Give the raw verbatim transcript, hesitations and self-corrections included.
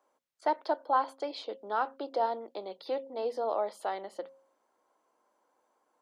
Septoplasty should not be done in acute nasal or sinus infection.